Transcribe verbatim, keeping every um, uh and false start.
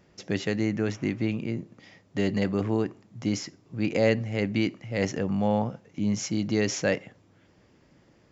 especially those living in the neighbourhood, this weekend habit has a more insidious side